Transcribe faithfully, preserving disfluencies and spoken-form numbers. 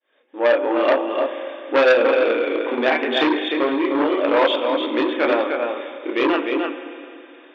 hvor jeg vågnede op, hvor jeg øh, kunne mærke en ting på en ny måde, eller også, også mennesker, der venner, venner.